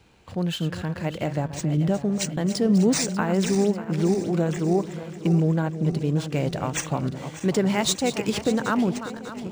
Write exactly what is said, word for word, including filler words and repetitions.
chronischen Krankheit Erwerbsminderungsrente, muss also so oder so im Monat mit wenig Geld auskommen. Mit dem Hashtag Ich bin Armut